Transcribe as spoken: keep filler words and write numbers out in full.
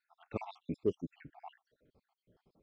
fifty-two.